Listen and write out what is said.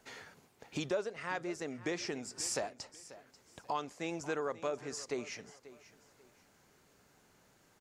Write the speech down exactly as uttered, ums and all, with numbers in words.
He doesn't have his ambitions set on things that are above his station.